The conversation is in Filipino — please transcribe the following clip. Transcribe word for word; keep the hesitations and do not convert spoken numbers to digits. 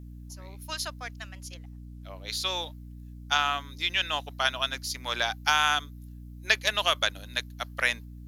So, Okay. full support naman sila. Okay. So, um, yun yun, no, kung paano ka nagsimula. Um, nag-ano ka ba, no? Nag-apprentice